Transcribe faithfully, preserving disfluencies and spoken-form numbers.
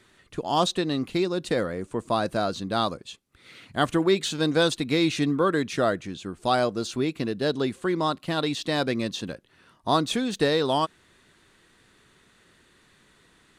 to Austin and Kayla Terry for five thousand dollars. After weeks of investigation, murder charges were filed this week in a deadly Fremont County stabbing incident. On Tuesday, law